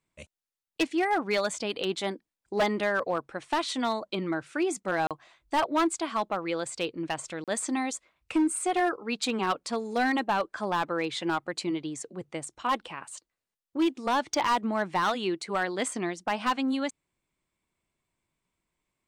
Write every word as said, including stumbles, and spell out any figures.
If you're a real estate agent, lender, or professional in Murfreesboro that wants to help our real estate investor listeners, consider reaching out to learn about collaboration opportunities with this podcast. We'd love to add more value to our listeners by having you